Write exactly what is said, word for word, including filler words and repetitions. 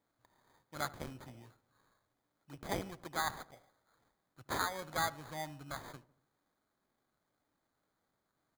when I came to you. We came with the gospel. The power of God was on the message.